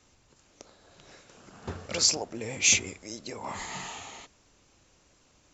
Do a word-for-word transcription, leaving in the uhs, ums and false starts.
расслабляющее видео